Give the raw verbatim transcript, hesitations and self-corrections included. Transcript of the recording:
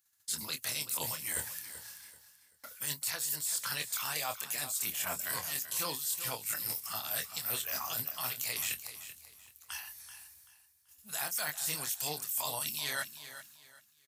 Really painful when your intestines kind of tie up against each other. It kills children, uh, you know, on, on occasion. That vaccine was pulled the following year.